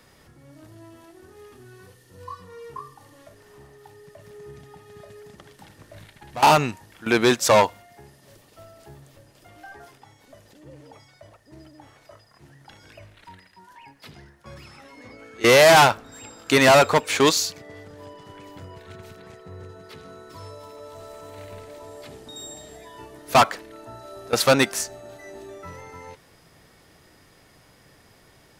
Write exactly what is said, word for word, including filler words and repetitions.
Mann, blöde Wildsau. Yeah! Genialer Kopfschuss. Fuck. Das war nix.